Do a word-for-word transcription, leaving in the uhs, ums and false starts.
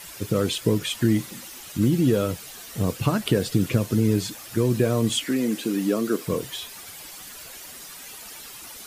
with our Spoke Street Media uh, podcasting company is go downstream to the younger folks.